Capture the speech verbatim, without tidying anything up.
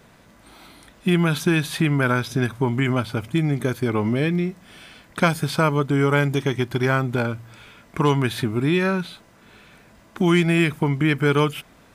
Είμαστε σήμερα στην εκπομπή μας αυτήν την καθιερωμένη κάθε Σάββατο η ώρα έντεκα και τριάντα π.μ. που είναι η εκπομπή επερώτηση